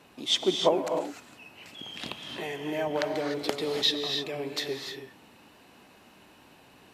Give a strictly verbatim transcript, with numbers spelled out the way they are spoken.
squid pole. And now what I'm going to do is I'm going to